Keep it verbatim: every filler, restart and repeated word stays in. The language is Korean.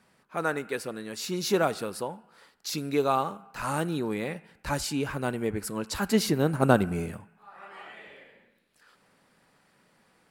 하나님께서는요 신실하셔서 징계가 다한 이후에 다시 하나님의 백성을 찾으시는 하나님이에요.